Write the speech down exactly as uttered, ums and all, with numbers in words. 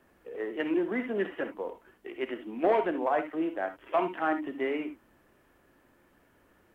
And the reason is simple. It is more than likely that sometime today,